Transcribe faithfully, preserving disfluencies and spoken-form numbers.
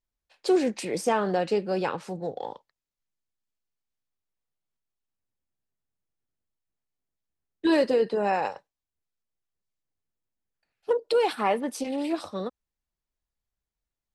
就是指向的这个养父母。对对对，他们对孩子其实是很